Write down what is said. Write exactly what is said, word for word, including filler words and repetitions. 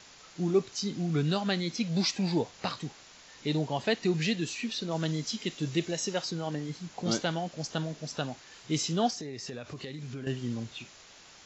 où, l'opti où le nord magnétique bouge toujours, partout. Et donc en fait, t'es obligé de suivre ce nord magnétique et de te déplacer vers ce nord magnétique constamment, ouais. constamment, constamment. Et sinon, c'est, c'est l'apocalypse de la ville, donc tu...